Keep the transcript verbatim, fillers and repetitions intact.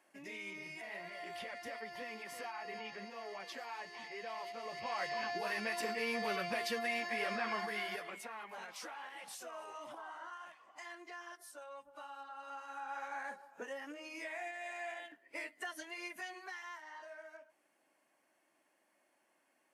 You kept everything inside, and even though I tried, it all fell apart. What it meant to me will eventually be a memory of a time when I tried so hard and got so far, but in the end, it doesn't even matter.